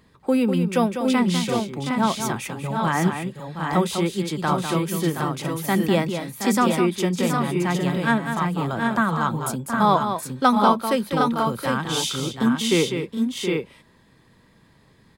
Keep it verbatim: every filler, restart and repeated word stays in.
呼吁民众暂时不要下水游玩。同时，一直到周四早晨三点，气象局针对南加沿岸发布了大浪警报，浪高最多可达十英尺。